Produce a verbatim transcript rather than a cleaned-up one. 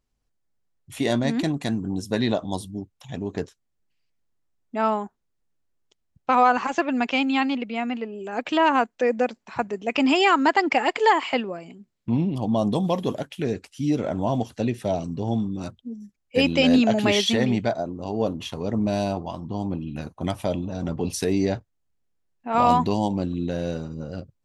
في امم. اماكن كان بالنسبه لي لا مظبوط حلو كده. اه. فهو على حسب المكان يعني اللي بيعمل الأكلة هتقدر تحدد، لكن هي عامة كأكلة حلوة يعني. امم هم عندهم برضو الاكل كتير انواع مختلفه. عندهم ايه ال- تاني الاكل مميزين الشامي بيه؟ بقى اللي هو الشاورما، وعندهم الكنافه النابلسيه، اه. وعندهم